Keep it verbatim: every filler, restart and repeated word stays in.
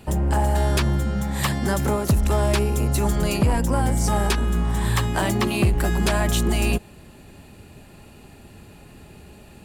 а, напротив твои темные глаза, они как мрачные.